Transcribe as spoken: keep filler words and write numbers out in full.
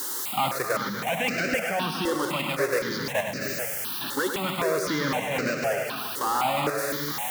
I think I think Coliseum was like everything. Raking the Coliseum, I put it at like five.